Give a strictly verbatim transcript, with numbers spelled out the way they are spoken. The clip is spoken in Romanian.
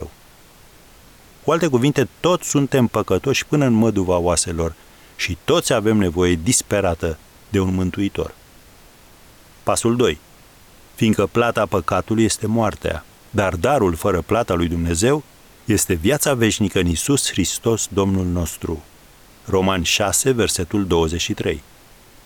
Cu alte cuvinte, toți suntem păcătoși până în măduva oaselor și toți avem nevoie disperată de un mântuitor. Pasul doi. Fiindcă plata păcatului este moartea, dar darul fără plata lui Dumnezeu este viața veșnică în Iisus Hristos, Domnul nostru. Romani șase, versetul douăzeci și trei.